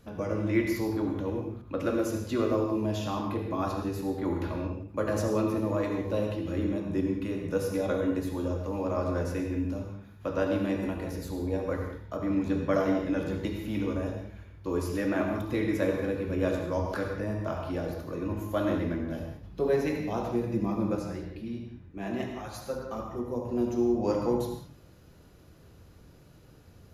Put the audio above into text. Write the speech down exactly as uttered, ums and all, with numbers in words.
बड़ा लेट सो के उठा हूँ, मतलब मैं सच्ची बताऊँ तो मैं शाम के पाँच बजे सो के उठा हूँ। बट ऐसा वंस इन अ वाइल होता है कि भाई मैं दिन के दस ग्यारह घंटे सो जाता हूँ और आज वैसे ही दिन था, पता नहीं मैं इतना कैसे सो गया। बट अभी मुझे बड़ा ही एनर्जेटिक फील हो रहा है, तो इसलिए मैं उठते ही डिसाइड करा कि भाई आज व्लॉग करते हैं ताकि आज थोड़ा यू नो फन एलिमेंट आए। तो वैसे एक बात मेरे दिमाग में बस आई कि मैंने आज तक आप लोगों को अपना जो वर्कआउट्स